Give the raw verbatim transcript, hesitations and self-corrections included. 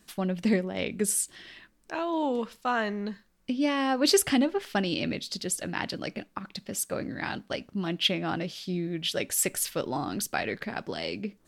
one of their legs. Oh, fun. Yeah, which is kind of a funny image to just imagine, like an octopus going around like munching on a huge like six foot long spider crab leg.